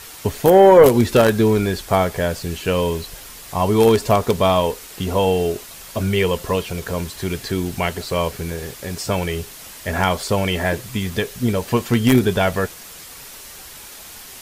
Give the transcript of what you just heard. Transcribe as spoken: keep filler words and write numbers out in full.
Before we started doing this podcast and shows, uh, we always talk about the whole Emile approach when it comes to the two, Microsoft and, and Sony, and how Sony has these, you know, for, for you, the diverse